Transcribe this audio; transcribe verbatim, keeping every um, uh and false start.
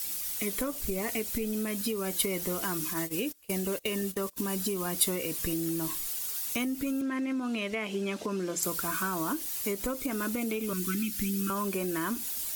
Ethiopia e piny ma ji wacho e dho Amharic kendo en dhok ma ji wacho e pinyno. En piny mane mong'ere ahinya kuom loso kahawa. Ethiopia ma bende iluongo ni piny maonge nam